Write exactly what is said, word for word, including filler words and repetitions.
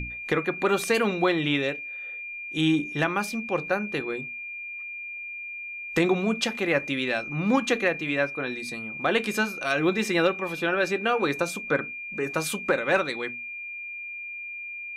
Creo que puedo ser un buen líder. Y la más importante, güey, tengo mucha creatividad, mucha creatividad con el diseño, ¿vale? Quizás algún diseñador profesional va a decir, no, güey, estás súper, estás súper verde, güey.